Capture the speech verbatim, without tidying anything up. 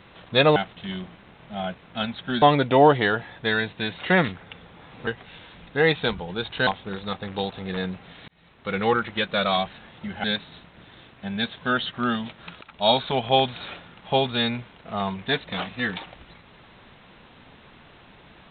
Then I'll have to uh, unscrew along the door here. There is this trim. Very simple. This trim off, there's nothing bolting it in. But in order to get that off, you have this, and this first screw also holds holds in um, this guy here.